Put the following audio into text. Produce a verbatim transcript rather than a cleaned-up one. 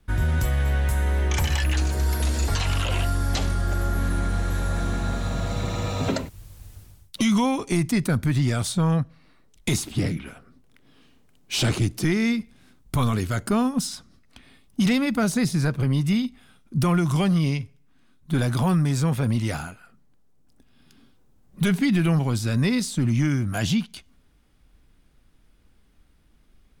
Hugo était un petit garçon espiègle. Chaque été, pendant les vacances, il aimait passer ses après-midi dans le grenier de la grande maison familiale. Depuis de nombreuses années, ce lieu magique